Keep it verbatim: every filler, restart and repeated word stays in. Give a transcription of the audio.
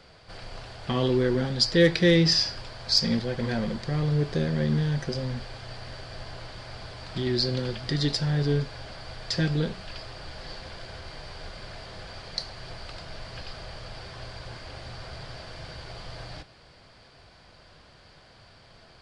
all the way around the staircase. Seems like I'm having a problem with that right now because I'm using a digitizer tablet.